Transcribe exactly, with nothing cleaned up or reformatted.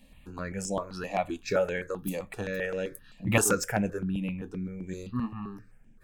Like, as long as they have each other, they'll be okay. Like, I guess that's kind of the meaning of the movie. Mm-hmm.